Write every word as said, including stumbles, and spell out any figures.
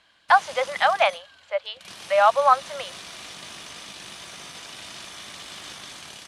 Elsa doesn't own any, said he. They all belong to me.